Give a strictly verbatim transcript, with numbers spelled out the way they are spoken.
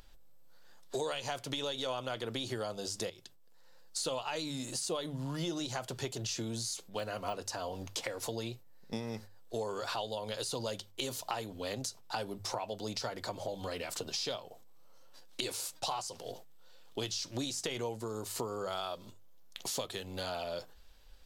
Or I have to be like, yo, I'm not going to be here on this date. So I so I really have to pick and choose when I'm out of town carefully. Mm. Or how long. So, like, if I went, I would probably try to come home right after the show, if possible. Which we stayed over for um, fucking... Uh,